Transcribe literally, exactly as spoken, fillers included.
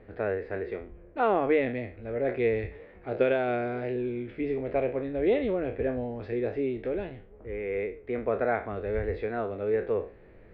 está de esa lesión? No, bien, bien. La verdad que hasta ahora el físico me está respondiendo bien y bueno, esperamos seguir así todo el año. Eh, tiempo atrás, cuando te habías lesionado, cuando había todo,